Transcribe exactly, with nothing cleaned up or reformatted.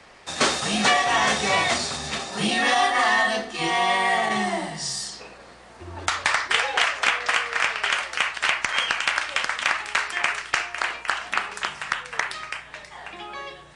We ran out of gas. We ran out of gas.